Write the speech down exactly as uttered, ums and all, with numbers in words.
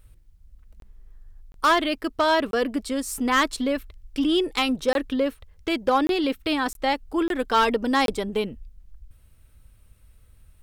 हर इक भार वर्ग च snatch lift, clean and jerk lift ते दौनें लिफ्टें आस्तै कुल रिकार्ड बनाए जंदे न।